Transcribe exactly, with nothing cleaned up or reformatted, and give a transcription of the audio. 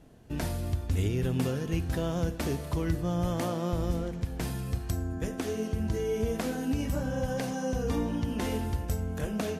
நேரம் வரை காத்து கொள்வார் பெத்தேலின் தேவன் இவர், உன்னில் கண்வை